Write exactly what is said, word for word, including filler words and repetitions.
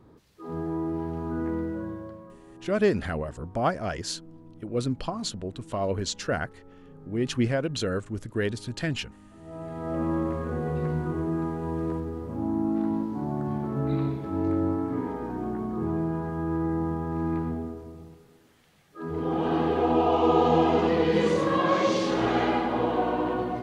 Shut in, however, by ice, it was impossible to follow his track, which we had observed with the greatest attention.